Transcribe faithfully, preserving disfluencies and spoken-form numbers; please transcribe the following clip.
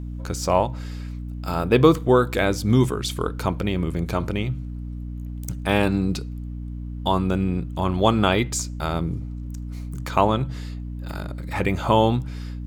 Casal. Uh, they both work as movers for a company, a moving company. And on the on one night, um, Colin, uh, heading home,